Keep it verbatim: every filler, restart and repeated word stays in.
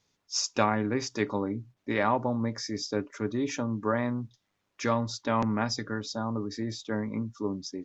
Stylistically, the album mixes the traditional Brian Jonestown Massacre sound with Eastern influences.